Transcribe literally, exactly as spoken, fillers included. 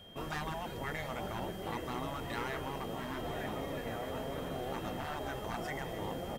அந்த அளவு பணி இருக்கும். அந்த அளவு நியாயமான பணி. அந்த பாவத்தை ரசிக்கணும்.